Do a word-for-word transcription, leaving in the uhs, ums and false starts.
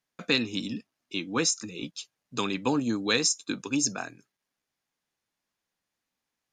Chapel Hill et Westlake dans les banlieues ouest de Brisbane.